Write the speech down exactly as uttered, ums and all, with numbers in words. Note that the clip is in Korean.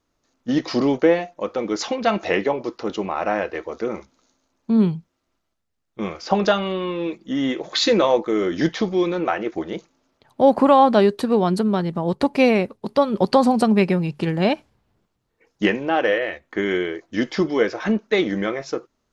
이 그룹의 어떤 그 성장 배경부터 좀 알아야 되거든. 응. 응, 성장이 혹시 너 그 유튜브는 많이 보니? 어, 그럼. 나 유튜브 완전 많이 봐. 어떻게, 어떤, 어떤 성장 배경이 있길래? 옛날에 그 유튜브에서 한때 유명했었던